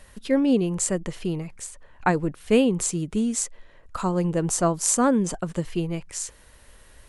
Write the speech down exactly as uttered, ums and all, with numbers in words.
"Your meaning," said the Phoenix. "I would fain see these, calling themselves sons of the Phoenix."